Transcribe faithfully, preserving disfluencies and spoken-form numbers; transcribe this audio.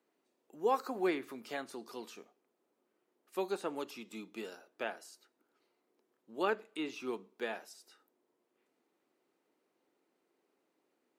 Walk away from cancel culture. Focus on what you do best. What is your best?